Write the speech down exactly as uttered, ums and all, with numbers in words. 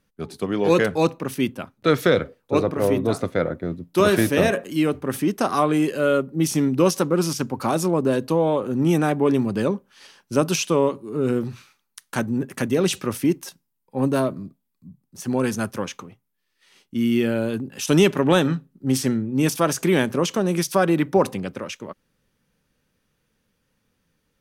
Je li ti to bilo od, ok? Od profita. To je fair. To je zapravo profita. Dosta fair. Od to profita. Je fair i od profita, ali uh, mislim, dosta brzo se pokazalo da je to nije najbolji model, zato što uh, kad, kad dijeliš profit, onda se moraju znati troškovi. I uh, što nije problem, mislim, nije stvar skrivanja troškova, nego je stvar i reportinga troškova.